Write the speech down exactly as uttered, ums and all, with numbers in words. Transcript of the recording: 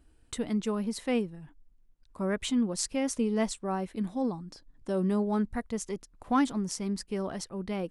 to enjoy his favor. Corruption was scarcely less rife in Holland, though no one practiced it quite on the same scale as Odijk